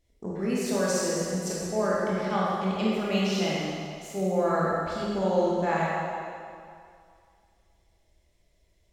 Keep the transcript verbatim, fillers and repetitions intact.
resources and support and help and information for people that